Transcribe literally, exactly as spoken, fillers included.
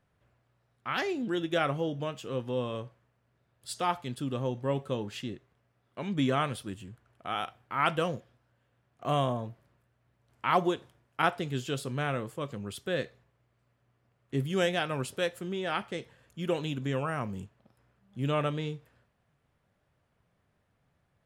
I ain't really got a whole bunch of uh stock into the whole bro code shit. I'm gonna be honest with you. I I don't. Um, I would. I think it's just a matter of fucking respect. If you ain't got no respect for me, I can't. You don't need to be around me. You know what I mean?